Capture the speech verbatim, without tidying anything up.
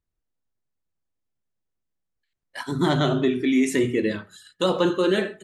हाँ हाँ, बिल्कुल ये सही कह रहे हैं आप। तो अपन को ना